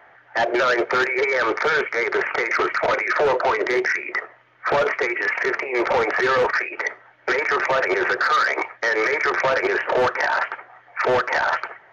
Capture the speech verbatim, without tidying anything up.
At nine thirty a m Thursday, the stage was twenty-four point eight feet. Flood stage is fifteen point zero feet. Major flooding is occurring, and major flooding is forecast. Forecast.